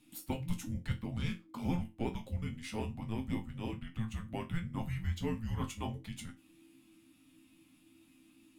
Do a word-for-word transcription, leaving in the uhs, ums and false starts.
સ્તબ્ધ છું કે તમે કાર ઉત્પાદકોને નિશાન બનાવ્યા વિના ડિટર્જન્ટ માટે નવી વેચાણ વ્યૂહરચના મૂકી છે.